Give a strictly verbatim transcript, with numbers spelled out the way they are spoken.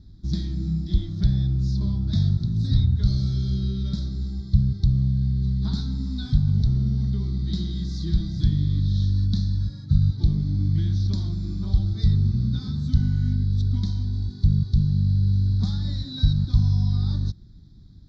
Sind die Fans vom F C Köln Hannenrud und Wiesje sich und wir stehen noch in der Südkurve, weil